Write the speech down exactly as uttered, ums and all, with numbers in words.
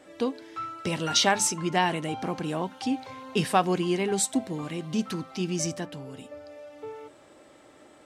per lasciarsi guidare dai propri occhi e favorire lo stupore di tutti i visitatori.